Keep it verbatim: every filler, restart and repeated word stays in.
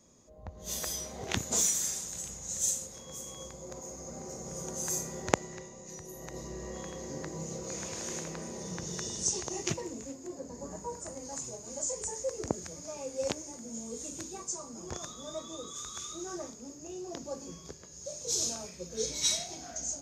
Non è nemmeno un po' di... Perché non ho potere?